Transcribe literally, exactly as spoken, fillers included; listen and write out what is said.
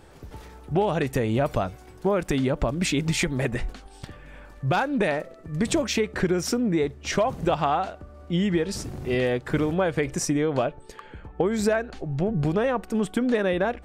bu haritayı yapan, bu haritayı yapan bir şey düşünmedi. Ben de birçok şey kırılsın diye çok daha iyi bir e, kırılma efekti silahı var. O yüzden bu buna yaptığımız tüm deneyler